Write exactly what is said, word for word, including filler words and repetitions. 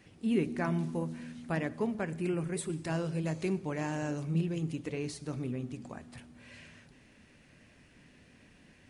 y de campo para compartir los resultados de la temporada dos mil veintitrés dos mil veinticuatro.